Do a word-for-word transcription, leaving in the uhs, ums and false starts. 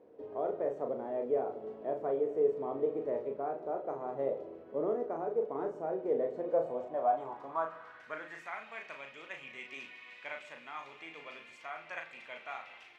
और पैसा बनाया गया। एफ आई ए से इस मामले की तहकीकात का कहा है। उन्होंने कहा कि पाँच साल के इलेक्शन का सोचने वाली हुकूमत बलूचिस्तान पर तवज्जो नहीं देती। करप्शन ना होती तो बलूचिस्तान तरक्की करता।